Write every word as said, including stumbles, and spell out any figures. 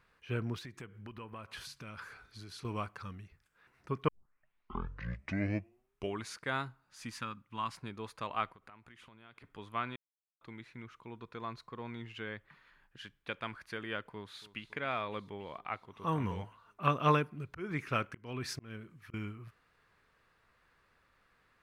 že musíte budovať vzťah so Slovákami. Toto... Do toho Poľska si sa vlastne dostal, ako tam prišlo nejaké pozvanie tú misijnú školu do tej Landskrony, že, že ťa tam chceli ako speakera, alebo ako to tam bolo? Áno, ale prvýkrát boli sme v